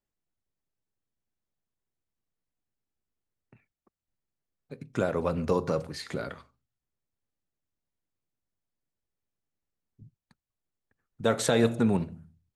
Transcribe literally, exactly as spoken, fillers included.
Claro, bandota, pues claro. Dark Side of the Moon.